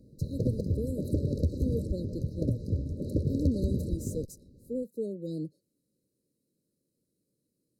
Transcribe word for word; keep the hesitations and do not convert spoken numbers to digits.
Type in Verify Chiropractic Clinic. Call nine three six, four four one,